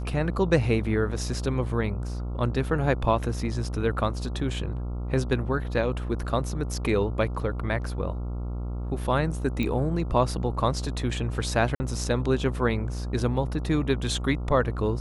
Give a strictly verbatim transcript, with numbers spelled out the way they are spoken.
Mechanical behavior of a system of rings, on different hypotheses as to their constitution, has been worked out with consummate skill by Clerk Maxwell, who finds that the only possible constitution for Saturn's assemblage of rings is a multitude of discrete particles